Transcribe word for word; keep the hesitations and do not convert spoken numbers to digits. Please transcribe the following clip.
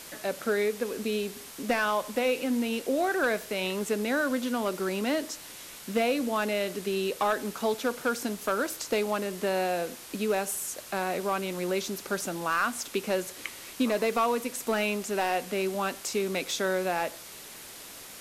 approved. That would be, now, they, in the order of things, in their original agreement, they wanted the art and culture person first. They wanted the U S uh, Iranian relations person last because, you know, they've always explained that they want to make sure that